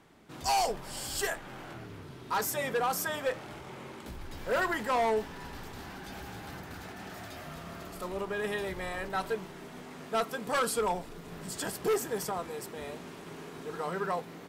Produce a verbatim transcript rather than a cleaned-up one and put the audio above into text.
Oh, shit! I save it, I'll save it. There we go. Just a little bit of hitting, man. Nothing, nothing personal. It's just business on this, man. Here we go, here we go.